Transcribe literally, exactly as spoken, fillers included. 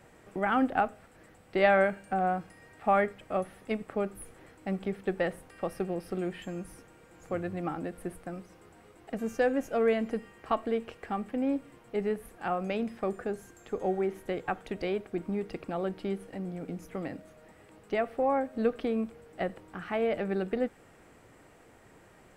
round up their uh, part of inputs and give the best possible solutions for the demanded systems. As a service-oriented public company, it is our main focus to always stay up to date with new technologies and new instruments. Therefore, looking at a higher availability